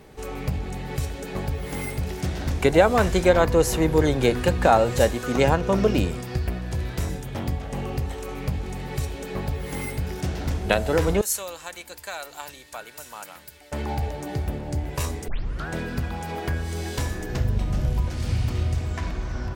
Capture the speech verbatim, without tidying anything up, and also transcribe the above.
Kediaman tiga ratus ribu ringgit kekal jadi pilihan pembeli. Dan turut menyusul hadi kekal ahli Parlimen Marang.